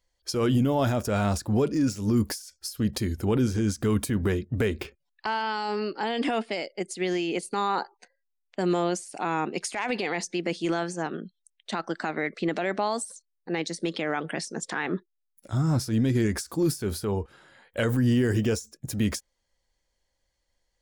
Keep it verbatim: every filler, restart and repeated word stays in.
So, you know, I have to ask, what is Luke's sweet tooth? What is his go-to bake? bake? Um, I don't know if it, it's really, it's not the most um, extravagant recipe, but he loves um chocolate-covered peanut butter balls, and I just make it around Christmas time. Ah, so you make it exclusive. So every year he gets to be ex-